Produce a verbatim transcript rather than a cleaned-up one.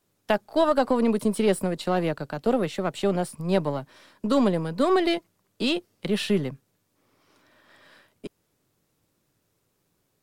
такого какого-нибудь интересного человека, которого еще вообще у нас не было. Думали мы, думали и решили.